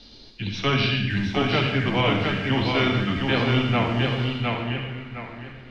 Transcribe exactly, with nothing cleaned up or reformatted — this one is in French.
Il s'agit d'une cathédrale du diocèse de Bernina.